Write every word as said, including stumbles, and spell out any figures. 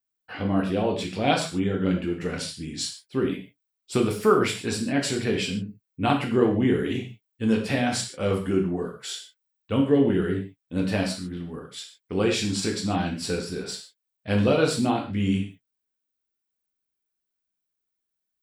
hamartiology class, we are going to address these three. So the first is an exhortation not to grow weary in the task of good works. Don't grow weary in the task of good works. Galatians six nine says this, and let us not be